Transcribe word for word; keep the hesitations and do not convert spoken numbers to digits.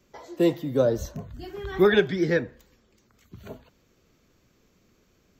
Thank you guys. We're gonna beat him.